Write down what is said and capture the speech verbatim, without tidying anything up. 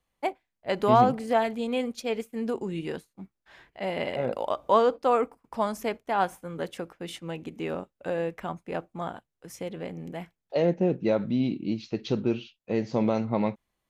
e, Hı doğal hı. güzelliğinin içerisinde uyuyorsun. E, Evet. o- outdoor konsepti aslında çok hoşuma gidiyor e, kamp yapma serüveninde. Evet evet ya bir işte çadır en son ben hamak